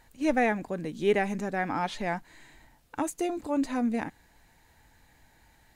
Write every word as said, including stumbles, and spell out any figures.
Hier war ja im Grunde jeder hinter deinem Arsch her. Aus dem Grund haben wir